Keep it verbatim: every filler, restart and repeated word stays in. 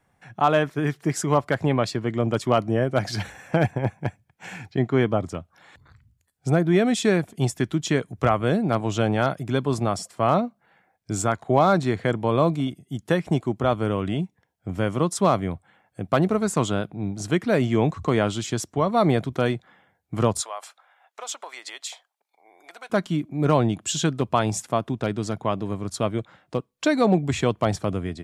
Ale w, w tych słuchawkach nie ma się wyglądać ładnie, także dziękuję bardzo. Znajdujemy się w Instytucie Uprawy, Nawożenia i Gleboznawstwa, Zakładzie Herbologii i Technik Uprawy Roli we Wrocławiu. Panie profesorze, zwykle Jung kojarzy się z Puławami, a tutaj Wrocław. Proszę powiedzieć, gdyby taki rolnik przyszedł do państwa, tutaj do zakładu we Wrocławiu, to czego mógłby się od państwa dowiedzieć?